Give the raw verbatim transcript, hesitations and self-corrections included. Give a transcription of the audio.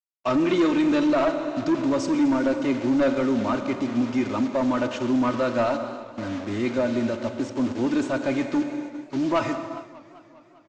ಅಂಗಡಿಯವರಿಂದೆಲ್ಲ ದುಡ್ಡು ವಸೂಲಿ ಮಾಡೋಕ್ಕೆ ಗೂಂಡಾಗಳು ಮಾರ್ಕೆಟಿಗೆ ಮುಗ್ಗಿ ರಂಪ ಮಾಡೋಕ್ಕೆ ಶುರು ಮಾಡಿದಾಗ ನಾನು ಬೇಗ ಅಲ್ಲಿಂದ ತಪ್ಪಿಸ್ಕೊಂಡು ಹೋದರೆ ಸಾಕಾಗಿತ್ತು. ತುಂಬ